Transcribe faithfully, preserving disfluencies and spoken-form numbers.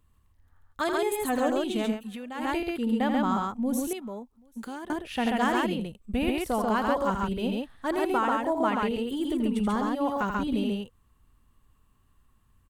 અન્ય સ્થળોની જેમ યુનાઇટેડ કિંગડમમાં મુસ્લિમો ઘર શણગારીને, ભેટ સોગાદો આપીને અને બાળકો માટે ઈદ મિજબાનીઓ આપીને